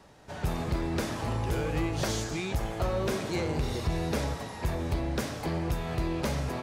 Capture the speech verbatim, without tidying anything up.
Dirty sweet, oh yeah.